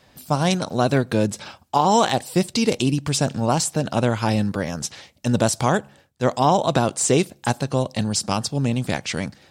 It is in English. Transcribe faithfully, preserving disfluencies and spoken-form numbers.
Fine leather goods, all at fifty to eighty percent less than other high-end brands. And the best part? They're all about safe, ethical, and responsible manufacturing.